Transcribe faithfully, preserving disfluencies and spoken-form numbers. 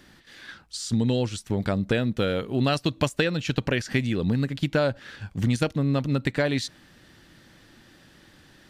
с множеством контента. У нас тут постоянно что-то происходило. Мы на какие-то внезапно натыкались